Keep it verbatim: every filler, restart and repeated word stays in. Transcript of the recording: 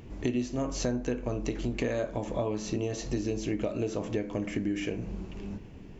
It is not centred on taking care of our senior citizens regardless of their contribution.